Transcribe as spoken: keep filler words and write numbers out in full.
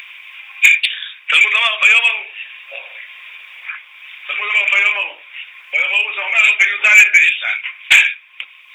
תלמוד אמר ביום ההוא. תלמוד אמר ביום ההוא. ביום ההוא זה אומר בי"ד בניסן.